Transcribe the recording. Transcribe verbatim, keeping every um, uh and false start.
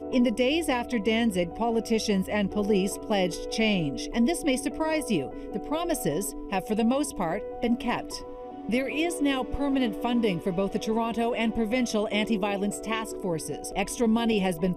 In the days after Danzig, politicians and police pledged change. And this may surprise you. The promises have, for the most part, been kept. There is now permanent funding for both the Toronto and provincial anti-violence task forces. Extra money has been